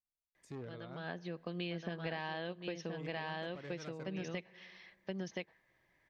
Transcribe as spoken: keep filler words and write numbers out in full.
Sí, No, ¿verdad? nomás yo con mi desangrado, pues obvio, ¿y cómo te desangrado, parece pues la obvio, pues no cerveza? sé, pues no sé,